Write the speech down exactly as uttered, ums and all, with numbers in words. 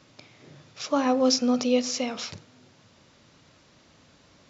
For I was not yet self.